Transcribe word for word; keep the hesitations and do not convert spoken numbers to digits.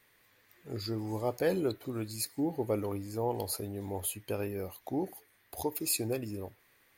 Je vous rappelle tout le discours valorisant l'enseignement supérieur court, professionnalisant.